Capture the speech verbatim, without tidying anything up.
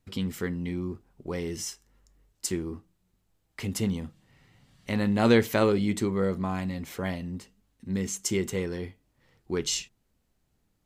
looking for new ways to continue. And another fellow YouTuber of mine and friend, Miss Tia Taylor, which